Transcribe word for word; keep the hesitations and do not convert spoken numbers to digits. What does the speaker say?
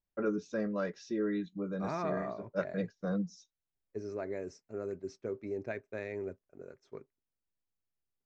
part of the same like series within a series, if Oh, that okay. makes sense. Is this like a, another dystopian type thing? That that's what.